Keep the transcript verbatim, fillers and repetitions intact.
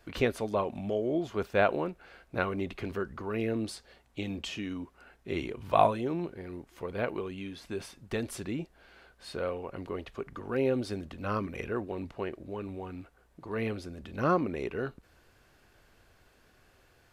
We canceled out moles with that one. Now we need to convert grams into a volume, and for that we'll use this density. So I'm going to put grams in the denominator, one point one one grams in the denominator.